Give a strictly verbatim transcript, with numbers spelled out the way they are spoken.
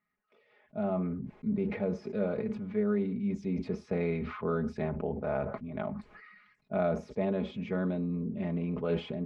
Um, because uh, it's very easy to say, for example, that, you know, uh, Spanish, German, and English and